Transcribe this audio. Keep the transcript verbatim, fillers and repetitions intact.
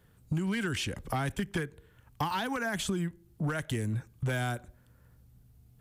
new leadership. I think that I would actually reckon that